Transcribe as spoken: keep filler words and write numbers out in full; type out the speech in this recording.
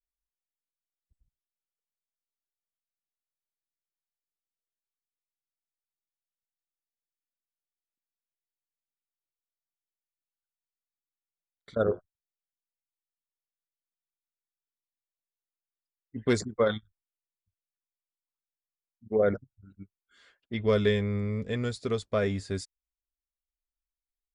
Claro. Y pues igual, igual, igual en, en nuestros países.